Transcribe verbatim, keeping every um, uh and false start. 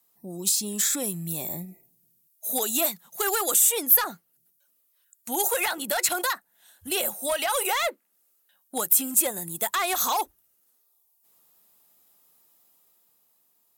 无心睡眠。火焰会为我殉葬，不会让你得逞的，烈火燎原！我听见了你的哀嚎。